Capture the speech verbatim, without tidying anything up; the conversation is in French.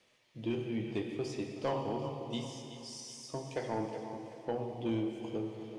deux rue des Fossés Tanrot, dix, cent quarante Pont-d'Œuvre